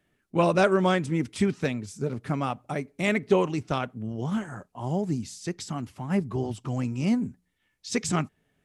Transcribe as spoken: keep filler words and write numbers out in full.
Well, that reminds me of two things that have come up. I anecdotally thought, what are all these six on five goals going in? Six on